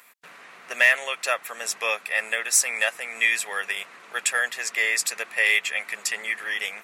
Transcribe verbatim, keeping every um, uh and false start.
The man looked up from his book and, noticing nothing newsworthy, returned his gaze to the page and continued reading.